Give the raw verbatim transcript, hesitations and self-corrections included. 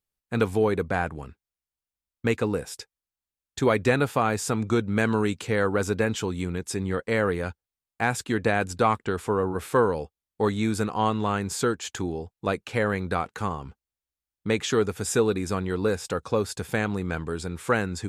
and avoid a bad one. Make a list. To identify some good memory care residential units in your area, ask your dad's doctor for a referral or use an online search tool like caring dot com. Make sure the facilities on your list are close to family members and friends who